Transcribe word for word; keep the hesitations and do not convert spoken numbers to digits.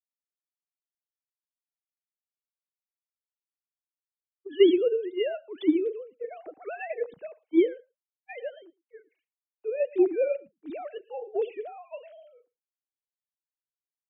不是一个东西，不是一个东西，让我快点小心，哎呀，对同学，你要是做不学。